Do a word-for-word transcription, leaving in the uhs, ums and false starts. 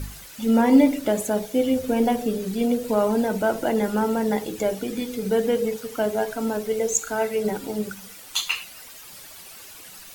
Jumanne tutasafiri kwenda kijijini kuwaona baba na mama na itabidi tubebe vitu kadhaa kama vile sukari na unga.